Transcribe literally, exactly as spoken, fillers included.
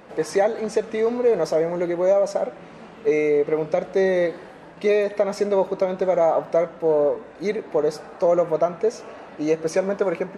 especial incertidumbre, no sabemos lo que pueda pasar. Eh, preguntarte qué están haciendo justamente para optar por ir por es, todos los votantes y especialmente, por ejemplo,